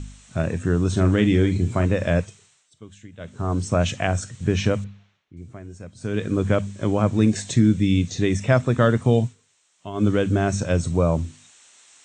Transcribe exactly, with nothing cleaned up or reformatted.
Uh, if you're listening on radio, you can find it at spokestreet.com slash askbishop. You can find this episode and look up, and we'll have links to the Today's Catholic article on the Red Mass as well.